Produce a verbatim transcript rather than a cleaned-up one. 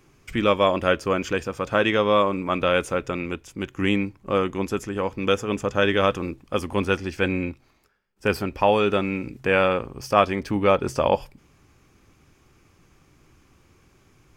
Spieler war und halt so ein schlechter Verteidiger war und man da jetzt halt dann mit, mit Green äh, grundsätzlich auch einen besseren Verteidiger hat und also grundsätzlich, wenn selbst wenn Powell dann der Starting Two Guard ist, da auch